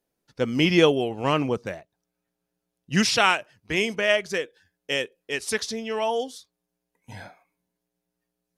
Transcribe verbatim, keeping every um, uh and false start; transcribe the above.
The media will run with that. You shot beanbags at at at sixteen-year-olds? Yeah.